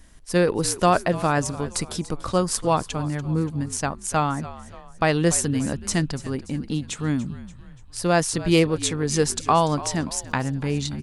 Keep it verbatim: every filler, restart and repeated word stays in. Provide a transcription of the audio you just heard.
so it was thought advisable to keep a close watch on their movements outside by listening attentively in each room, so as to be able to resist all attempts at invasion.